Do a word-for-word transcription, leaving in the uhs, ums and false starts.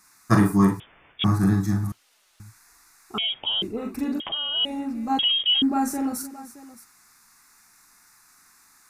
stare fuori, una cosa del genere. Eh, credo che vada in base alla